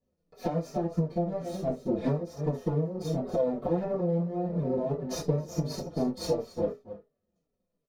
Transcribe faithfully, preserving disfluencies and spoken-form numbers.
Five-star computers have enhanced performance, require greater memory and more expensive support software.